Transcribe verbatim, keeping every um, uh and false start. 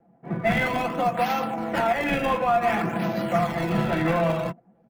Em nosso voz a Ele louvaremos. Salve o Senhor.